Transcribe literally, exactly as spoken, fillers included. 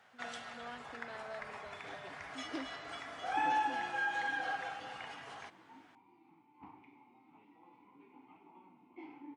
No, no hace nada ni de